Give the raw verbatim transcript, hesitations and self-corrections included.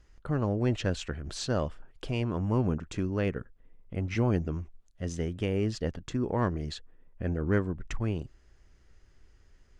Colonel Winchester himself came a moment or two later, and joined them as they gazed at the two armies and the river between.